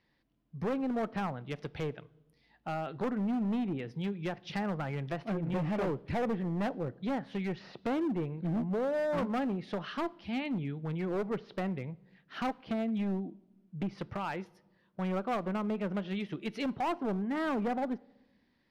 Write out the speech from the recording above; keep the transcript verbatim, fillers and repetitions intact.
Bring in more talent. You have to pay them. Uh, go to new medias. New, you have channels now. You're investing uh, in new shows. They have a television network. Yeah, so you're spending mm-hmm. more mm-hmm. money. So how can you, when you're overspending, how can you be surprised when you're like, oh, they're not making as much as they used to? It's impossible now. You have all this.